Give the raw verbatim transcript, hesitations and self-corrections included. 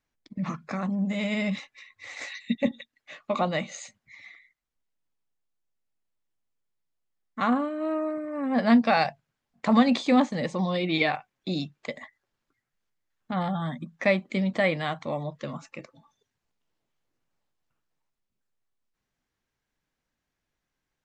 わかんねえ。わかんないっす。ああ、なんか、たまに聞きますね、そのエリアいいって。ああ、一回行ってみたいなとは思ってますけど。